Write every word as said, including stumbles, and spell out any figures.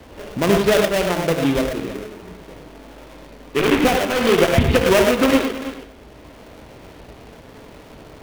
මනුෂ්‍යයන්ට නම් ජීවත් වෙනවා. ඒ නිසා තමයි මේ වැටිච්ච ගුවන්විදුලි